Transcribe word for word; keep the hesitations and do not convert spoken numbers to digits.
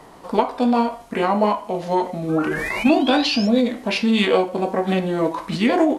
Клактона прямо в море. Ну, дальше мы пошли по направлению к Пьеру